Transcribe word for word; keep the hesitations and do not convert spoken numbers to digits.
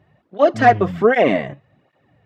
What type mm. of friend?